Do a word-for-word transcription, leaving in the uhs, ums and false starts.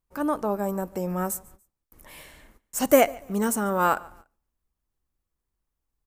他の動画になっています。さて、皆さんは